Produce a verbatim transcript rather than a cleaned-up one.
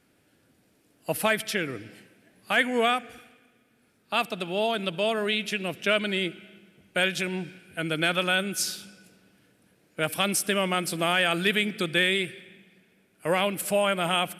of five children. I grew up after the war in the border region of Germany, Belgium, and the Netherlands, where Frans Timmermans and I are living today, around four and a half